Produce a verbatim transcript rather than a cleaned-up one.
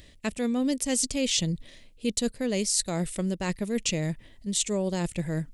After a moment's hesitation, he took her lace scarf from the back of her chair and strolled after her.